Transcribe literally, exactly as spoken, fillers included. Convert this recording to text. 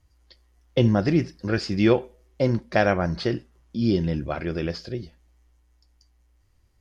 En Madrid residió en Carabanchel y en el barrio de La Estrella.